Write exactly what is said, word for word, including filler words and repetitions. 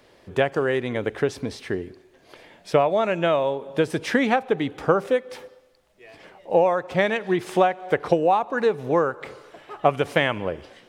decorating of the Christmas tree. So I want to know, does the tree have to be perfect? Or can it reflect the cooperative work of the family?